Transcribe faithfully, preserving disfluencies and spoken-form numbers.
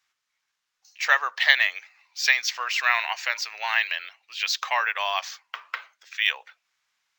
Trevor Penning, Saints' first-round offensive lineman, was just carted off the field.